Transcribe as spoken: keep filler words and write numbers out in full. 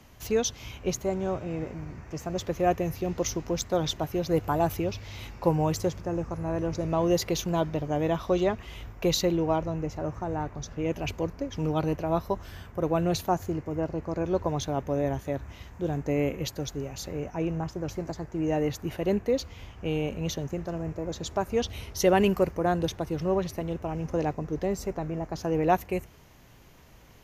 Este año eh, prestando especial atención, por supuesto, a los espacios de palacios, como este Hospital de Jornaleros de Maudes, que es una verdadera joya, que es el lugar donde se aloja la Consejería de Transporte, es un lugar de trabajo, por lo cual no es fácil poder recorrerlo como se va a poder hacer durante estos días. Eh, hay más de doscientas actividades diferentes, eh, en eso en ciento noventa y dos espacios, se van incorporando espacios nuevos, este año el Paraninfo de la Complutense, también la Casa de Velázquez.